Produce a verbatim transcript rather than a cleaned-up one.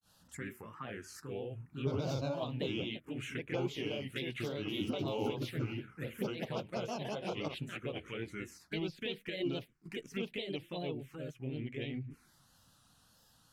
trade for a higher score. Lewis on the bullshit negotiating victory. Congratulations, I've got to close this. It was Spiff getting the, Spiff getting the final first one in the game.